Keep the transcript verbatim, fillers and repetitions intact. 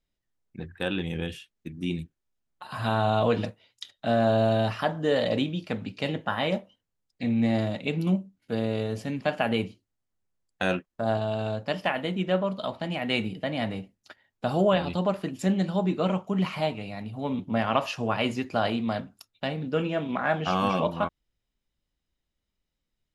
نتكلم يا باشا، اديني. هقول لك. أه حد قريبي كان بيتكلم معايا ان ابنه في سن تالتة اعدادي. حلو. فتالتة اعدادي ده برضه او تانية اعدادي تانية اعدادي. فهو ايه. يعتبر في السن اللي هو بيجرب كل حاجة، يعني هو ما يعرفش هو عايز يطلع ايه، ما فاهم الدنيا معاه مش مش اه. واضحة.